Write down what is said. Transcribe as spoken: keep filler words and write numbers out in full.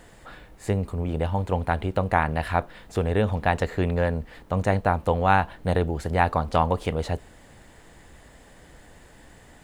ซึ่งคุณผู้หญิงได้ห้องตรงตามที่ต้องการนะครับส่วนในเรื่องของการจะคืนเงินต้องแจ้งตามตรงว่าในระบุสัญญาก่อนจองก็เขียนไว้ชัด